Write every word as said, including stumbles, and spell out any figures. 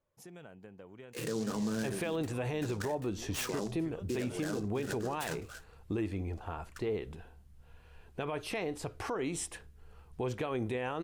and fell into the hands of robbers who stripped him, beat him and went away, leaving him half dead. Now by chance a priest was going down